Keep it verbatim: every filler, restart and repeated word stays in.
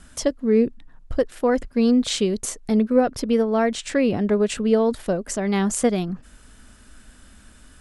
took root, put forth green shoots, and grew up to be the large tree under which we old folks are now sitting.